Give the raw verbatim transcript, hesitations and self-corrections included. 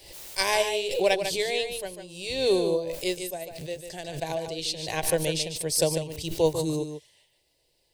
I what I'm hearing from you is like this kind of validation and affirmation for so many people who